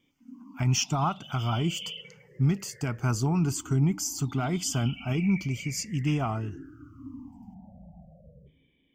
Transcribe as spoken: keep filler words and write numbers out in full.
Ein Staat erreicht mit der Person des Königs zugleich sein eigentliches Ideal.